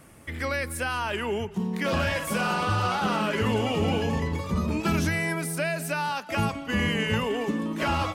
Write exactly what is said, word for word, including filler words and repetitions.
Klecaju, klecaju, držim se za kapiju, kapiju.